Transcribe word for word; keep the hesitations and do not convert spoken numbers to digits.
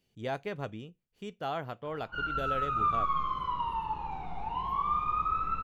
ইয়াকে ভাবি সি তাৰ হাতৰ লাখুটিডালেৰে বুঢ়াক